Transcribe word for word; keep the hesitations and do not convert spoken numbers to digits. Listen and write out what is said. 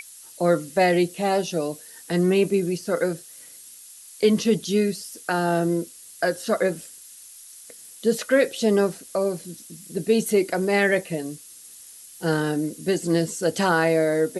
or very casual, and maybe we sort of introduce um, a sort of description of, of the basic American um, business attire,